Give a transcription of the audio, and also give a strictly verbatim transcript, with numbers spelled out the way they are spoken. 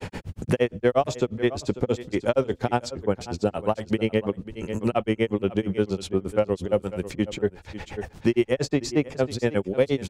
They, there are also be, supposed to be other consequences, not like being able, being able, not being able to do business with the federal government in the future. The S E C comes in and waives